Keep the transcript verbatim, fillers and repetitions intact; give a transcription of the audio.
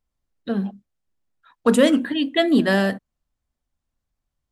对，我觉得你可以跟你的